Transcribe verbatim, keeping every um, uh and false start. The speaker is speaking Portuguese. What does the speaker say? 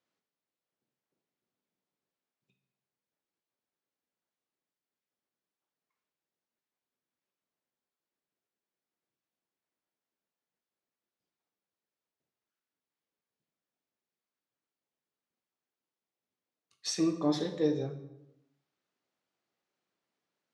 Sim, com certeza.